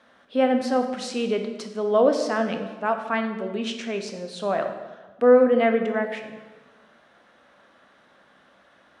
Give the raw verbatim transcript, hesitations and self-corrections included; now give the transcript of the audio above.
He had himself proceeded to the lowest sounding without finding the least trace in the soil, burrowed in every direction.